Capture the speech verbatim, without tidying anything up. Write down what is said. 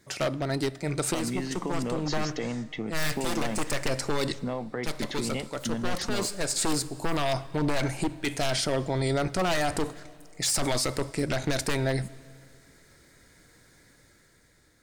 kapcsolatban egyébként a Facebook csoportunkban kérlek titeket, hogy csatlakozzatok a csoporthoz, ezt Facebookon a Modern Hippie Társalgó néven találjátok, és szavazzatok kérlek, mert tényleg